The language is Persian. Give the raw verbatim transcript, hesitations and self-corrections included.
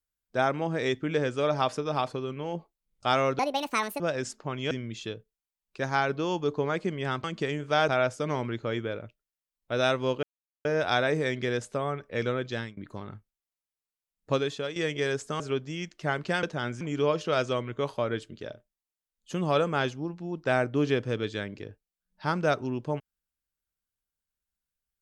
در ماه اپریل هزار و هفتصد و هفتاد و نه قراردادی بین فرانسه و اسپانیا میشه که هر دو به کمک میهمانن که این وضع پرستان آمریکایی برن و در واقع علیه انگلستان اعلان جنگ میکنن. پادشاهی انگلستان رو دید کم کم تنظیم نیروهاش رو از آمریکا خارج میکرد، چون حالا مجبور بود در دو جبهه بجنگه، هم در اروپا